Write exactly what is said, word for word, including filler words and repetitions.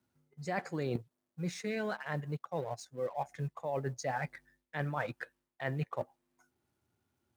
Jacqueline, Michelle, and Nicholas were often called Jack and Mike and Nico.